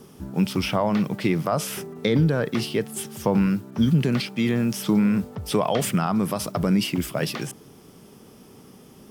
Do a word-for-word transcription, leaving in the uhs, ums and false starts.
um zu schauen, okay, was ändere ich jetzt vom übenden Spielen zum, zur Aufnahme, was aber nicht hilfreich ist.